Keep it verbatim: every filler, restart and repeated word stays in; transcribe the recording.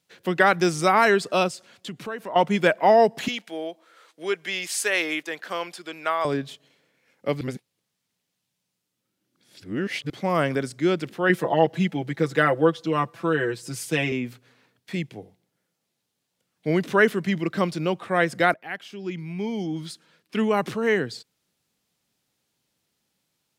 For God desires us to pray for all people, that all people would be saved and come to the knowledge of the Messiah. So we're implying that it's good to pray for all people because God works through our prayers to save people. When we pray for people to come to know Christ, God actually moves through our prayers.